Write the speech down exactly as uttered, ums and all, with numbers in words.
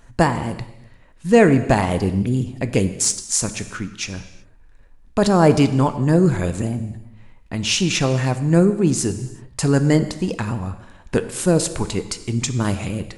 Bad, very bad in me against such a creature. But I did not know her then, and she shall have no reason to lament the hour that first put it into my head.